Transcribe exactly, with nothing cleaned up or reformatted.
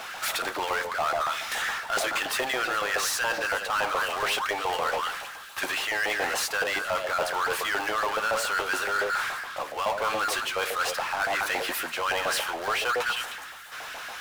to the glory of God. As we continue and really ascend in our time of worshiping the Lord through the hearing and the study of God's Word. If you're newer with us or a visitor, uh, welcome. It's a joy for us to have you. Thank you for joining us for worship.